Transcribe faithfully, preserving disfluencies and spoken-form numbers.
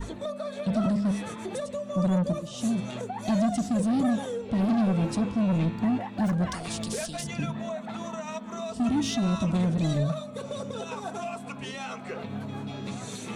Фотографов Грант обещает, а дети хозяина поели его теплым молоком из бутылочки с сиськой. Хорошее это было время.